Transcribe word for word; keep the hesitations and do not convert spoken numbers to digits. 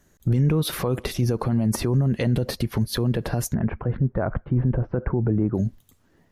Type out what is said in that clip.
Windows folgt dieser Konvention und ändert die Funktion der Tasten entsprechend der aktiven Tastaturbelegung.